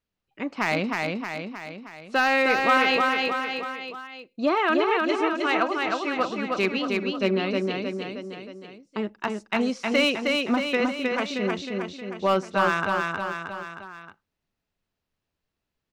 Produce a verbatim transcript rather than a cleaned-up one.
Okay. Okay. Okay. Okay. So, like, like, like, like, yeah, I know. I was like, I wasn't sure what we were doing. Doing diagnosis. And and you see, my first impression was that